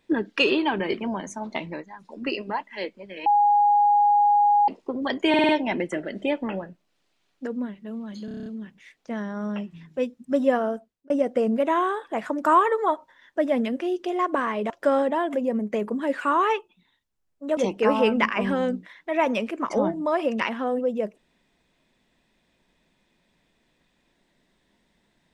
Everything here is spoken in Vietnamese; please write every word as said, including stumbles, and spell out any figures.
là kỹ nào đấy, nhưng mà xong chẳng hiểu sao cũng bị mất hệt như thế. Cũng vẫn tiếc nha, bây giờ vẫn tiếc luôn. Đúng rồi, đúng rồi, đúng rồi. Trời ơi, bây, bây giờ bây giờ tìm cái đó lại không có đúng không? Bây giờ những cái cái lá bài đó cơ đó bây giờ mình tìm cũng hơi khó ấy. Giống Trẻ kiểu hiện con, đại ừ. hơn, nó ra những cái mẫu Trời. mới hiện đại hơn bây giờ